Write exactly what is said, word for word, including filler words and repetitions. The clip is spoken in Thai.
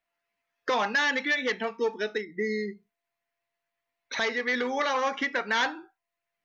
ก่อนหน้านี้ก็ยังเห็นทำตัวปกติดีใครจะไปรู้เราว่าคิดแบบนั้น